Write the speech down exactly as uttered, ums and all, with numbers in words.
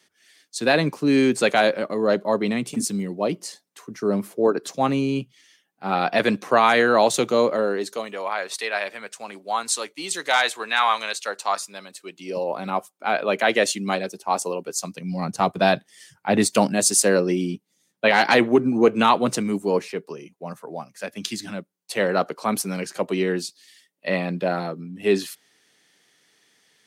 So that includes like I R B nineteen, Zamir White, Jerome Ford at twenty. Uh, Evan Pryor also go or is going to Ohio State. I have him at twenty-one. So like these are guys where now I'm going to start tossing them into a deal, and I'll I, like I guess you might have to toss a little bit something more on top of that. I just don't necessarily like I, I wouldn't would not want to move Will Shipley one for one because I think he's going to tear it up at Clemson the next couple of years, and um, his